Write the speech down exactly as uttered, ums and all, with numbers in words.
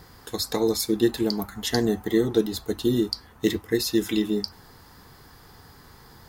то стало свидетелем окончания периода деспотии и репрессий в Ливии.